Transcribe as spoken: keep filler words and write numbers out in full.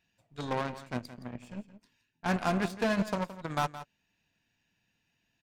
the Lorentz transformation, and understand some of the math